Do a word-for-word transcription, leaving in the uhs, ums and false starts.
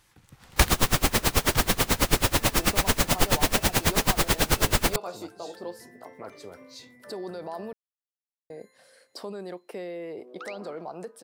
조금씩 다녀와서 이어가면 이어갈 수 맞지. 있다고 들었습니다. 맞지 맞지. 이제 오늘 마무리. 저는 이렇게 입단한 지 얼마 안 됐지만